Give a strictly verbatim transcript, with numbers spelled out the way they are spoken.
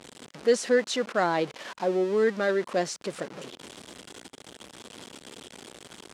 This hurts your pride. I will word my request differently.